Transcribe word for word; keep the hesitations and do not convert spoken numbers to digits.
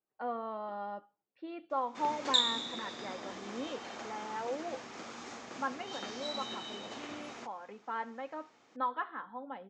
เอ่อ พี่จองห้องมาขนาดใหญ่กว่านี้ แล้วมันไม่เหมือนในรูปอะค่ะ คือพี่ขอ refund ไม่ก็น้องก็หาห้องใหม่จ